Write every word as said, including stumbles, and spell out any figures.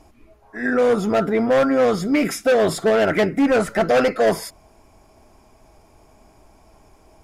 los matrimonios mixtos con argentinos católicos.